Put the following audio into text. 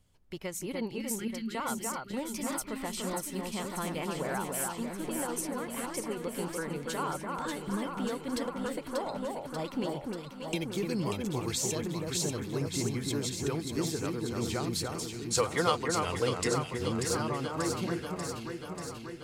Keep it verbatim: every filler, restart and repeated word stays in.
Because you didn't use LinkedIn Jobs. LinkedIn has professionals you can't find anywhere else, including those who aren't actively looking for a new job, but might be open to the perfect role, like me. In a given month, over seventy percent of LinkedIn users don't visit other job sites. So if you're not looking on LinkedIn, you're missing out on great candidates.